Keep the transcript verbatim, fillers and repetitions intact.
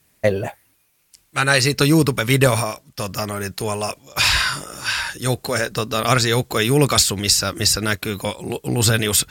Mä näin siitä on YouTube-videohan tota, noin, tuolla joukkojen, tota, Arsin joukkojen julkaissut, missä, missä näkyy, kun Lusenius